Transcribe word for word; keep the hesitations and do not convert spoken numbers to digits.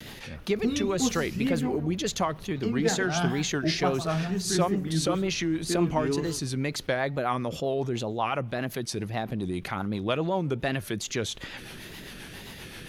Yeah. Give it to us straight, because we just talked through the research. The research shows some some issues, some parts of this is a mixed bag, but on the whole, there's a lot of benefits that have happened to the economy, let alone the benefits just